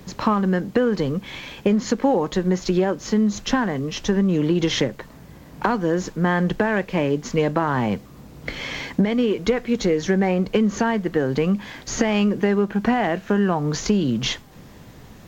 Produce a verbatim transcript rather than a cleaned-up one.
Parliament building in support of Mister Yeltsin's challenge to the new leadership. Others manned barricades nearby. Many deputies remained inside the building, saying they were prepared for a long siege.